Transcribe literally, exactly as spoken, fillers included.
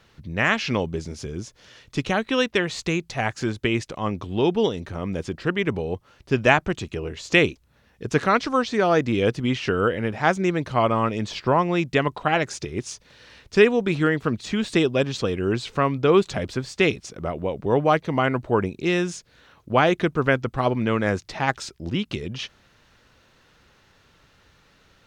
national businesses to calculate their state taxes based on global income that's attributable to that particular state. It's a controversial idea, to be sure, and it hasn't even caught on in strongly Democratic states. Today we'll be hearing from two state legislators from those types of states about what worldwide combined reporting is, why it could prevent the problem known as tax leakage,